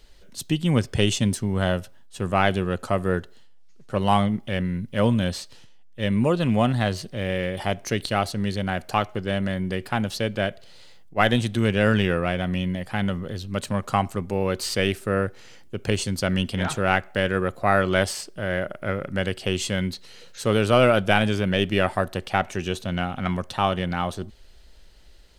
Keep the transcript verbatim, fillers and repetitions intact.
Speaking with patients who have survived or recovered prolonged um, illness, um, more than one has uh, had tracheostomies, and I've talked with them, and they kind of said that, why didn't you do it earlier, right? I mean, it kind of is much more comfortable. It's safer. The patients, I mean, can yeah. interact better, require less uh, uh, medications. So there's other advantages that maybe are hard to capture just on a, on a mortality analysis.